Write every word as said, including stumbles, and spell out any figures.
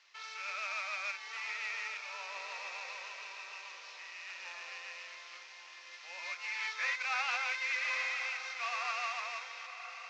Poniżej granic